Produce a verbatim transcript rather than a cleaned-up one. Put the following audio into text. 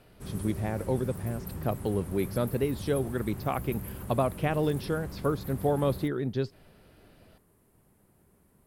we've had over the past couple of weeks. On today's show, we're going to be talking about cattle insurance first and foremost here in just